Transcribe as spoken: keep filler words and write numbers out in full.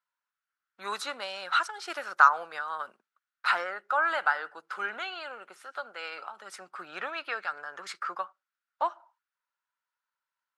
요즘에 화장실에서 나오면 발걸레 말고 돌멩이로 이렇게 쓰던데 아 내가 지금 그 이름이 기억이 안 나는데 혹시 그거 어?